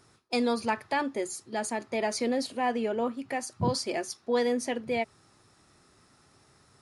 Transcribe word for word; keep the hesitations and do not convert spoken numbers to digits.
En los lactantes, las alteraciones radiológicas óseas pueden ser diagnosticadas.